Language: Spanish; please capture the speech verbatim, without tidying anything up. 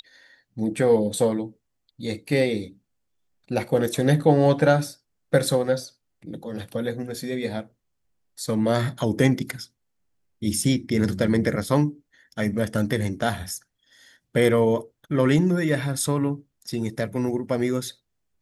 mucho solo. Y es que las conexiones con otras personas con las cuales uno decide viajar son más auténticas. Y sí, tiene totalmente razón. Hay bastantes ventajas. Pero lo lindo de viajar solo, sin estar con un grupo de amigos,